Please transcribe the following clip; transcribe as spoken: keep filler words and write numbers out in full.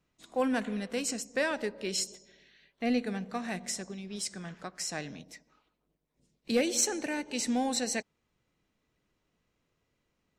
kolmekümne teisest peatükist nelikümmend kaheksa kuni viiskümmend kaks salmid. Ja issand rääkis Moosese